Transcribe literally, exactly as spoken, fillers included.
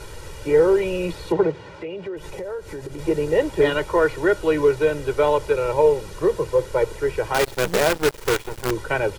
scary, sort of dangerous character to be getting into. And of course, Ripley was then developed in a whole group of books by Patricia Highsmith as this person who kind of